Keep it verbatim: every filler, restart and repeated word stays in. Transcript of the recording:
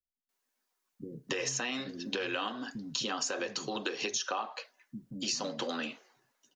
Des scènes de L'homme qui en savait trop de Hitchcock y sont tournées.